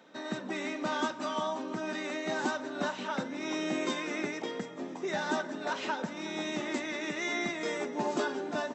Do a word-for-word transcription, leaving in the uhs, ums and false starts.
حبيب يا أغلى حبيب.